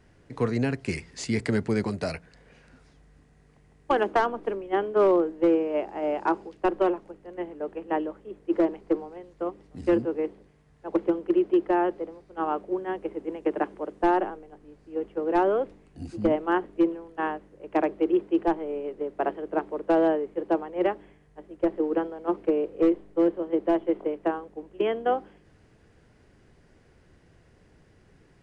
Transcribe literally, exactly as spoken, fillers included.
¿Coordinar qué? Si es que me puede contar. Bueno, estábamos terminando de eh, ajustar todas las cuestiones de lo que es la logística en este momento, ¿no es cierto? Que es una cuestión crítica. Tenemos una vacuna que se tiene que transportar a menos dieciocho grados uh-huh. y que además tiene unas eh, características de, de, para ser transportada de cierta manera, así que asegurándonos que es, todos esos detalles se estaban cumpliendo.